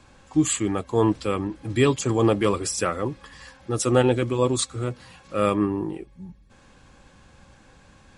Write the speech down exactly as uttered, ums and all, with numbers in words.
дыскусію наконт бел-чырвона-белага сцяга нацыянальнага беларускага.